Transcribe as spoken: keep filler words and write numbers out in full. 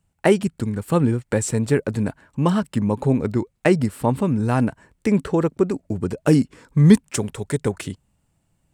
ꯑꯩꯒꯤ ꯇꯨꯡꯗ ꯐꯝꯂꯤꯕ ꯄꯦꯁꯦꯟꯖꯔ ꯑꯗꯨꯅ ꯃꯍꯥꯛꯀꯤ ꯃꯈꯣꯡ ꯑꯗꯨ ꯑꯩꯒꯤ ꯐꯝꯐꯝ ꯂꯥꯟꯅ ꯇꯤꯡꯊꯣꯔꯛꯄꯗꯨ ꯎꯕꯗ ꯑꯩ ꯃꯤꯠ ꯆꯣꯡꯊꯣꯛꯀꯦ ꯇꯧꯈꯤ꯫